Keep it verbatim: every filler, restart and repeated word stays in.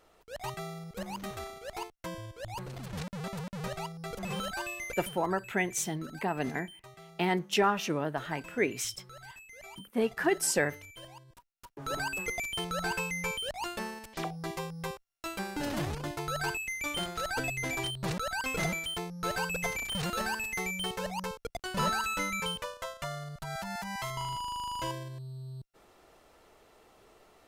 The former prince and governor, and Joshua the high priest. They could serve.